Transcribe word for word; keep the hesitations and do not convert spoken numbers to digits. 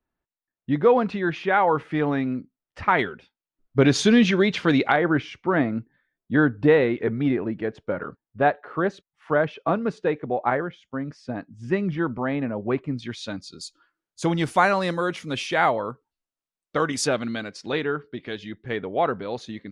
You go into your shower feeling tired, but as soon as you reach for the Irish Spring, your day immediately gets better. That crisp, fresh, unmistakable Irish Spring scent zings your brain and awakens your senses. So when you finally emerge from the shower, thirty-seven minutes later, because you pay the water bill so you can